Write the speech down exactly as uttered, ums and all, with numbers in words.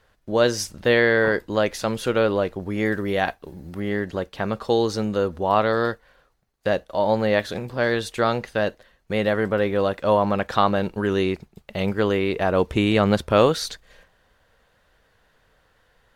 Was there like some sort of like weird react, weird like chemicals in the water that only X-Wing players drunk that made everybody go like, oh, I'm gonna comment really angrily at O P on this post?